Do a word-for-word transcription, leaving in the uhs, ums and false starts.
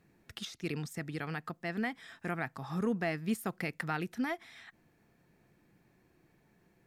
Štyri musia byť rovnako pevné, rovnako hrubé, vysoké, kvalitné.